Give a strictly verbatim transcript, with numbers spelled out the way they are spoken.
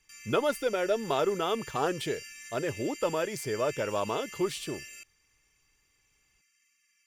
નમસ્તે મેડમ, મારું નામ ખાન છે અને હું તમારી સેવા કરવામાં ખુશ છું.